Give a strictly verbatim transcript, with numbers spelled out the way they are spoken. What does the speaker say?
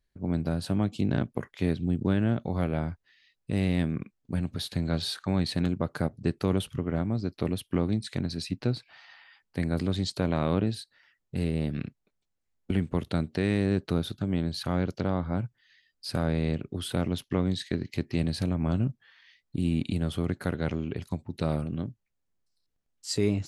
recomendada esa máquina porque es muy buena. Ojalá, em, bueno, pues tengas, como dicen, el backup de todos los programas, de todos los plugins que necesitas, tengas los instaladores. em, lo importante de todo eso también es saber trabajar, saber usar los plugins que, que tienes a la mano y, y no sobrecargar el, el computador, ¿no? Sí,